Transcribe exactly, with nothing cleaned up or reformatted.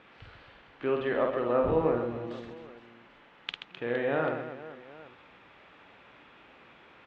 build your upper level and carry on.